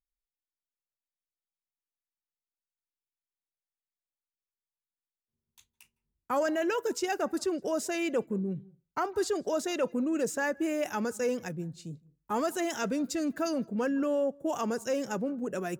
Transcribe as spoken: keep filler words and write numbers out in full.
A wane lokaci aka fi cin ƙosai da kunu? An fi cin ƙosai da kunu da safe a matsayin abinci, a matsayin abincin karin kumallo ko a matsayin abin buɗe baki